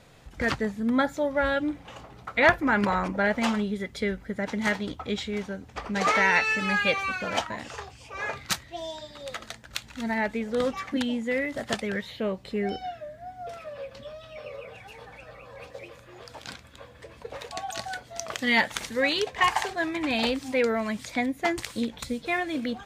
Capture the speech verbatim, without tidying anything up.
Got this muscle rub. I got it from my mom, but I think I'm going to use it too because I've been having issues with my back and my hips and stuff like that. And I got these little tweezers. I thought they were so cute. And I got three packs of lemonade. They were only ten cents each, so you can't really beat